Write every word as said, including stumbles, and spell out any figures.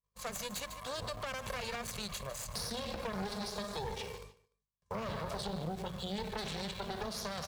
fazia de tudo para atrair as vítimas. Sempre com a mesma estratégia. Olha, vou fazer um grupo aqui pra gente poder dançar.